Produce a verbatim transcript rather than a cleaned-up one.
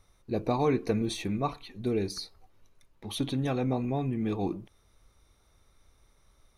La parole est à Monsieur Marc Dolez, pour soutenir l'amendement numéro